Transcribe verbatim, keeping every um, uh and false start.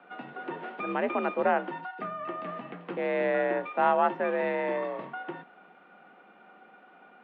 el marisco natural, que está a base de